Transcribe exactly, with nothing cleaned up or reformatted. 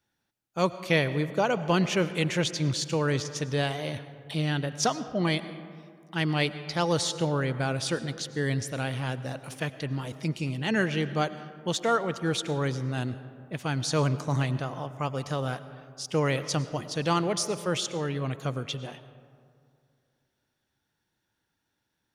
Okay, we've got a bunch of interesting stories today, and at some point, I might tell a story about a certain experience that I had that affected my thinking and energy, but we'll start with your stories, and then if I'm so inclined, I'll, I'll probably tell that story at some point. So, Don, what's the first story you want to cover today?